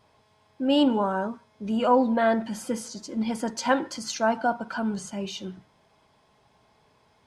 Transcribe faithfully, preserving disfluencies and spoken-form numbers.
Meanwhile, the old man persisted in his attempt to strike up a conversation.